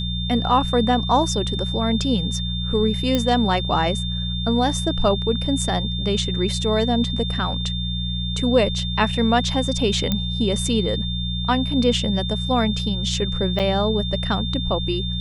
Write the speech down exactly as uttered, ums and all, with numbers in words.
and offered them also to the Florentines, who refused them likewise, unless the Pope would consent they should restore them to the Count, to which, after much hesitation, he acceded, on condition that the Florentines should prevail with the Count de' Popi